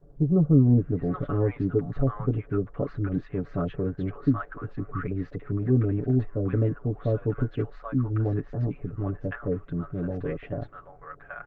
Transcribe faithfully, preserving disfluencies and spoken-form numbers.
It is not unreasonable to argue that the possibility of proximality of cycles increases if we can believe that in women also the menstrual cycle persists even when its outward manifestations no longer occur.